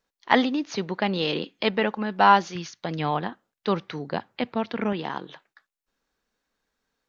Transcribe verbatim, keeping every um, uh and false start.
All'inizio i bucanieri ebbero come basi Hispaniola, Tortuga e Port Royal.